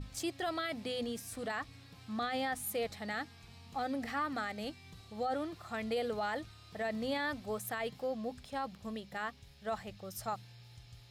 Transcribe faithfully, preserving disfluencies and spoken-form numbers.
चित्रमा डेनी सुरा, माया सेठना, अनघा माने, वरुण खण्डेलवाल र नेहा गोसाईको मुख्य भूमिका रहेको छ।